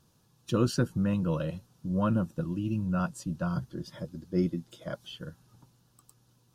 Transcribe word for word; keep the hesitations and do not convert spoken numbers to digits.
Joseph Mengele, one of the leading Nazi doctors, had debated capture.